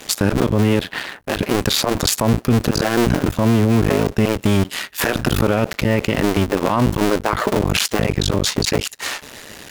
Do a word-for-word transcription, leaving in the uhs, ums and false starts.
te hebben wanneer er interessante standpunten zijn van Jong V L D die verder vooruitkijken en die de waan van de dag overstijgen, zoals je zegt.